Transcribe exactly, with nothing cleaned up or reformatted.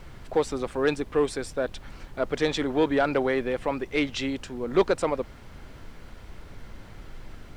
Of course, there's a forensic process that uh, potentially will be underway there from the A G to uh, look at some of the